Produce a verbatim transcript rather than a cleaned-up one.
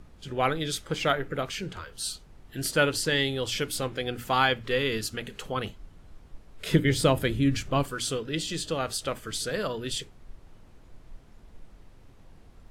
So why don't you just push out your production times? Instead of saying you'll ship something in five days, make it twenty. Give yourself a huge buffer so at least you still have stuff for sale. At least you